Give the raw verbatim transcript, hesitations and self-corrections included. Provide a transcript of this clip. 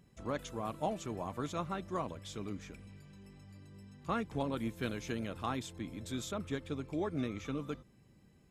Rexroth also offers a hydraulic solution. High-quality finishing at high speeds is subject to the coordination of the